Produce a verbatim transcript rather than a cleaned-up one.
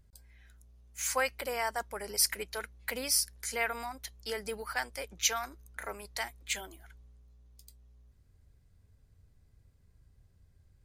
Fue creada por el escritor Chris Claremont y el dibujante John Romita júnior